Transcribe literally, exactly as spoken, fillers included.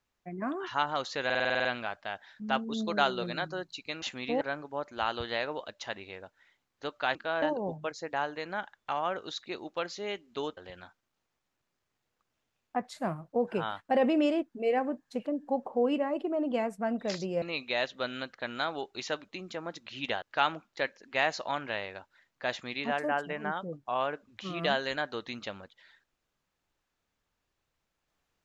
है ना। हाँ हाँ, उससे रंग आता है। तो आप उसको डाल दोगे ना हम्म। तो चिकन कश्मीरी ओ, का रंग बहुत लाल हो जाएगा, वो अच्छा दिखेगा। तो काजू का ओ, ऊपर से डाल देना, और उसके ऊपर से दो डाल देना। अच्छा, ओके। हाँ। पर अभी मेरे मेरा वो चिकन कुक हो ही रहा है कि मैंने गैस बंद कर दी है? नहीं, गैस बंद मत करना। वो ये सब तीन चम्मच घी डाल, काम चट गैस ऑन रहेगा। कश्मीरी लाल अच्छा डाल अच्छा, देना आप, ओके। और घी हाँ। डाल देना दो तीन चम्मच।